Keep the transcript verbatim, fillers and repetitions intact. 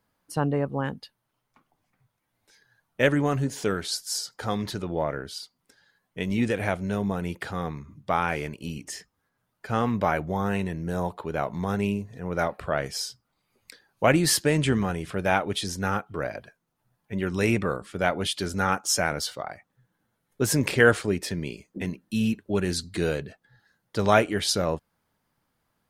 Sunday of Lent. Everyone who thirsts, come to the waters. And you that have no money, come, buy and eat. Come, buy wine and milk without money and without price. Why do you spend your money for that which is not bread, and your labor for that which does not satisfy? Listen carefully to me, and eat what is good. Delight yourself